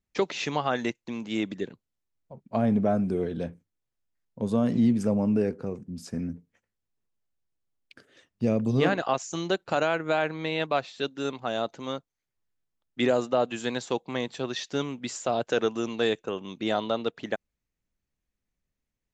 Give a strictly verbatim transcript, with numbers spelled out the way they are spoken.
Çok işimi hallettim diyebilirim. Aynı ben de öyle. O zaman iyi bir zamanda yakaladım seni. Ya bunu Yani aslında karar vermeye başladığım, hayatımı biraz daha düzene sokmaya çalıştığım bir saat aralığında yakaladım. Bir yandan da